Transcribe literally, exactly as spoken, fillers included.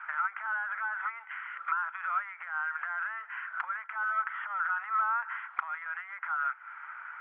عنوان کرد از قزوین محدوده‌های گرمدره، پل کلاک، سازانی و پایانه کلان.